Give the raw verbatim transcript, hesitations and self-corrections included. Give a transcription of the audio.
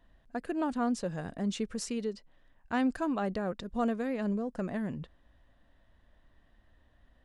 I could not answer her, and she proceeded, I am come, I doubt, upon a very unwelcome errand.